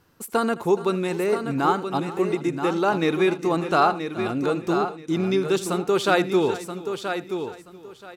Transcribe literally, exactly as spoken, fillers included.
ಸ್ಥಾನಕ್ ಹೋಗ್ ಬಂದ್ಮೇಲೆ ನಾನ್ ಅನ್ಕೊಂಡಿದ್ದೆಲ್ಲ ನೆರವೇರ್ತು ಅಂತ ನಂಗಂತೂ ಇನ್ನಿಲ್ದಷ್ಟ್ ಸಂತೋಷ ಆಯ್ತು ಸಂತೋಷ ಆಯ್ತು